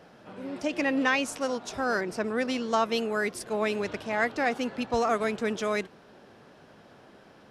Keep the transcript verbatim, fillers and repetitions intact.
Taken a nice little turn, so I'm really loving where it's going with the character. I think people are going to enjoy it.